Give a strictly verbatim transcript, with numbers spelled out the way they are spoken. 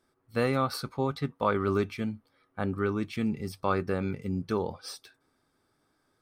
They are supported by religion, and religion is by them endorsed.